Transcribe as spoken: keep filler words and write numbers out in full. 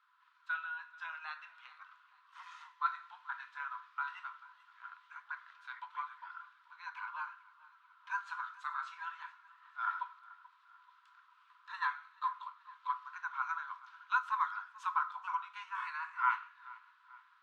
เจอเลยเจอแลนดิ้งเพจอะมาถึงปุ๊บอาจจะเจอแบบอะไรที่แบบมันเสร็จปุ๊บพอถึงปุ๊บมันก็จะถามว่าท่านสมัครสมาชิกแล้วหรือยังปุ๊บถ้าอยากก็กดกดมันก็จะพาท่านไปแบบแล้วสมัครสมัครของเรานี่ง่ายๆนะ